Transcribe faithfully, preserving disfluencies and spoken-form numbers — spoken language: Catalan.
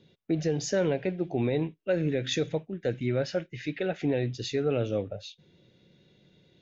Mitjançant aquest document, la direcció facultativa certifica la finalització de les obres.